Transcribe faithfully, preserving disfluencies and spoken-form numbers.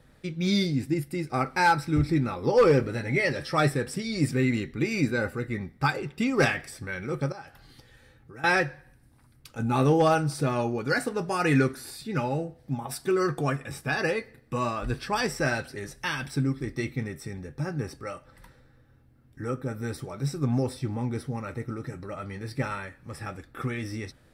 These, these, these are absolutely not loyal, but then again, the triceps tees, baby, please, they're freaking T-Rex, man, look at that. Right, another one. So the rest of the body looks, you know, muscular, quite aesthetic, but the triceps is absolutely taking its independence, bro. Look at this one. This is the most humongous one I take a look at, bro. I mean, this guy must have the craziest.